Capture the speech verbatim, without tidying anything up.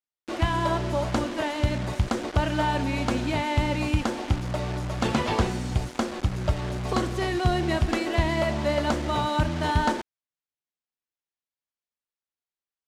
Capo potrebbe parlarmi di ieri, forse lui mi aprirebbe la porta.